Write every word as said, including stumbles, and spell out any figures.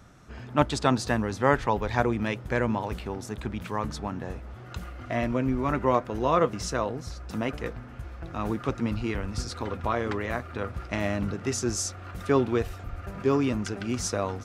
Not just understand resveratrol, but how do we make better molecules that could be drugs one day. And when we want to grow up a lot of these cells to make it, uh, we put them in here, and this is called a bioreactor. And this is filled with billions of yeast cells.